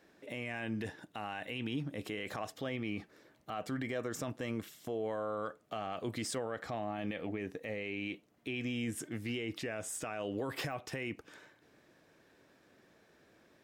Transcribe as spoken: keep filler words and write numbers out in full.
and uh, Amy, aka Cosplay Me, uh, threw together something for uh, OkiSoraCon with a eighties V H S style workout tape.